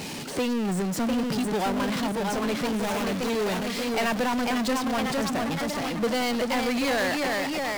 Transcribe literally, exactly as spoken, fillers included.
things and so many people I want to help and so many things I want to do, and, and I, but I'm like, I'm just one person. But then every year,